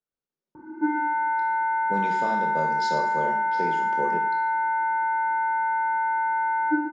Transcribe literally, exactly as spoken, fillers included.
When you find a bug in software, please report it.